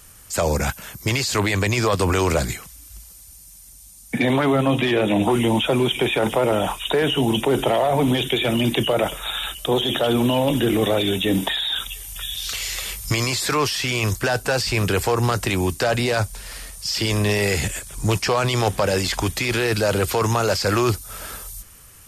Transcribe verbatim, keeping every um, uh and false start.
Ahora, ministro, bienvenido a W Radio. Sí, muy buenos días, don Julio. Un saludo especial para usted, su grupo de trabajo y muy especialmente para todos y cada uno de los radioyentes. Ministro, sin plata, sin reforma tributaria, sin eh, mucho ánimo para discutir eh, la reforma a la salud,